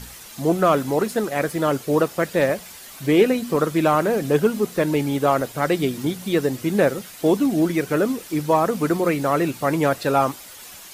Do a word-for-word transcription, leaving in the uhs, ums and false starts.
முன்னாள் மொரிசன் அரசினால் போடப்பட்ட வேலை தொடர்பிலான நெகிழ்வுத்தன்மை மீதான தடையை நீக்கியதன் பின்னர் பொது ஊழியர்களும் இவ்வாறு விடுமுறை நாளில் பணியாற்றலாம்.